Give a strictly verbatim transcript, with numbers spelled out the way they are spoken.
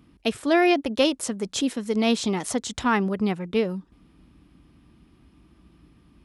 A flurry at the gates of the chief of the nation at such a time would never do.